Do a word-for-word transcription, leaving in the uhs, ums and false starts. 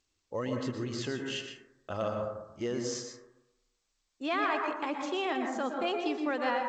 oriented research uh, is? Yeah, I, I can. So thank you for that